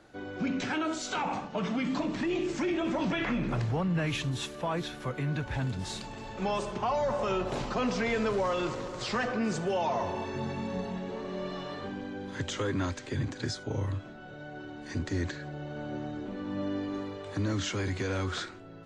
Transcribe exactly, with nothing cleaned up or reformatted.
We cannot stop until we've complete freedom from Britain. And one nation's fight for independence. The most powerful country in the world threatens war. I tried not to get into this war, and did. And now try to get out.